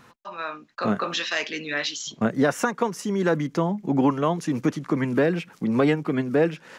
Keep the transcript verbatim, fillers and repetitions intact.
Comme, ouais. comme je fais avec les nuages ici. Ouais. Il y a cinquante-six mille habitants au Groenland, c'est une petite commune belge, ou une moyenne commune belge,